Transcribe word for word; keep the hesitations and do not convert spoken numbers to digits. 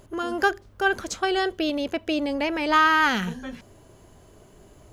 มึงก็ก็ช่วยเลื่อนปีนี้ไปปีนึงได้ไหมล่ะ